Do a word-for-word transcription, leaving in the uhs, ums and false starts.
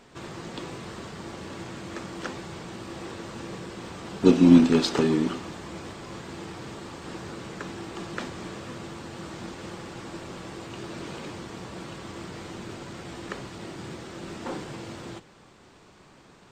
В этот момент я стою